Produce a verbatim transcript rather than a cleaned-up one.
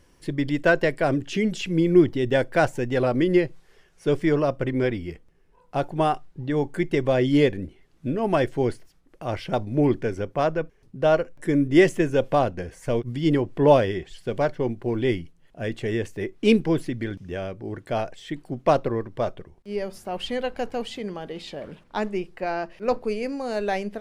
Posibilitatea că am cinci minute de acasă de la mine să fiu la primărie. Acum, de o câteva ierni, nu a mai fost așa multă zăpadă, dar când este zăpadă sau vine o ploaie și să faci un polei, aici este imposibil de a urca și cu patru ori patru. Eu stau și în Răcătău și în Mărișel, adică locuim la intrarea